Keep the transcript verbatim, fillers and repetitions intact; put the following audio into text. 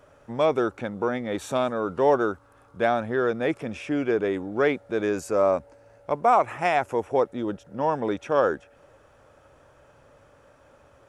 mother can bring a son or a daughter down here and they can shoot at a rate that is uh, about half of what you would normally charge.